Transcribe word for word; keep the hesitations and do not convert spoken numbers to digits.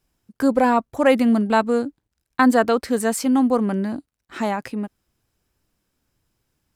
गोब्राब फरायदोंमोनब्लाबो आनजादाव थोजासे नम्बर मोननो हायाखैमोन।